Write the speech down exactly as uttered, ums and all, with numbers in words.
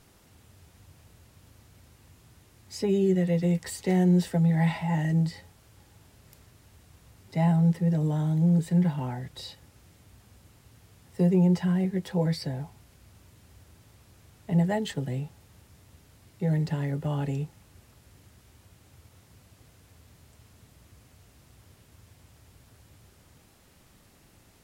See that it extends from your head down through the lungs and heart, through the entire torso, and eventually your entire body.